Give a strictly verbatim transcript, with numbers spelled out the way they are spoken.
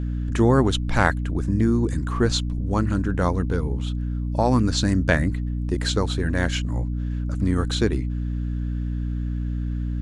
The drawer was packed with new and crisp one hundred dollar bills, all in the same bank, the Excelsior National of New York City.